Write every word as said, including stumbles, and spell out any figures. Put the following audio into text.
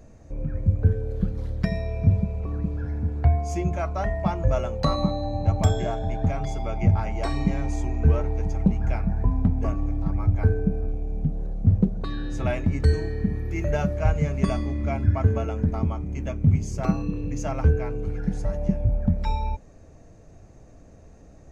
Singkatan Panbalang Tamak dapat diartikan sebagai ayahnya sumber kecerdikan dan ketamakan. Selain itu, tindakan yang dilakukan Panbalang Tamak tidak bisa disalahkan begitu saja.